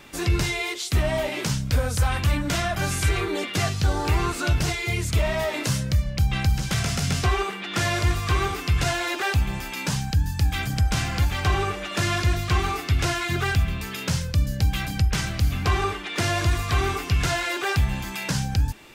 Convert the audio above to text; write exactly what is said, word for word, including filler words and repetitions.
Each day, 'cause I can never seem to get the rules of these games. Ooh, baby, ooh, baby. Ooh, baby, ooh, baby. Ooh, baby, ooh, baby.